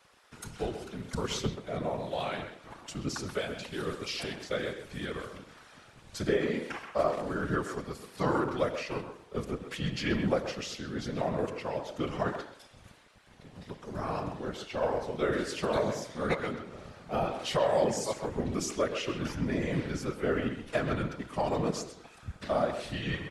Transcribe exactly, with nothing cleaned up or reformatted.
both in person and online, to this event here at the Sheikh Zayed Theatre. Today, uh, we're here for the third lecture of the P G I M lecture series in honor of Charles Goodhart. Look around, where's Charles? Oh, there he is, Charles. Very good. Uh, Charles, for whom this lecture is named, is a very eminent economist. Uh, he